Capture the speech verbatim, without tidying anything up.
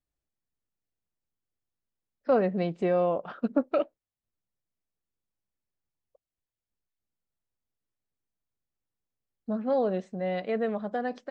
そうですね、一応。まあそうですね。いやでも働き